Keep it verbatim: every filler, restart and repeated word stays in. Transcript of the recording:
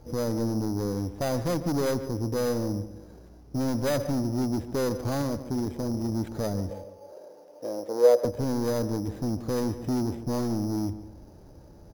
So I'm going to be very. Father, thank you, Lord, for today and many blessings that you bestowed upon us through your Son, Jesus Christ. And for the opportunity, Lord, to sing praise to you this morning. We